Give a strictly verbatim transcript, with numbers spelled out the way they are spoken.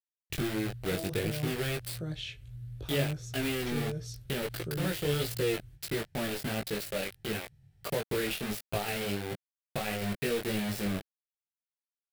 to residential rates. Fresh yeah, I mean, you know, commercial real estate, to your point, is not just like, you know, corporations buying buying buildings and